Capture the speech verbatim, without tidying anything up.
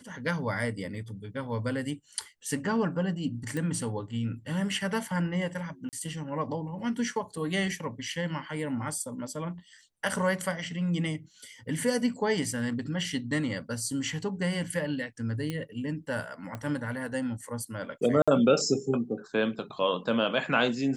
افتح قهوة عادي، يعني تبقى قهوة بلدي. بس القهوة البلدي بتلم سواقين، هي مش هدفها ان هي تلعب بلاي ستيشن ولا طاولة، هو ما عندوش وقت، هو جاي يشرب الشاي مع حير معسل مثلا، اخره هيدفع عشرين جنيه. الفئة دي كويسة يعني بتمشي الدنيا، بس مش هتبقى هي الفئة الاعتمادية اللي انت معتمد عليها دايما في راس مالك، فاهم؟ تمام، بس فهمتك فهمتك خلاص، تمام. احنا عايزين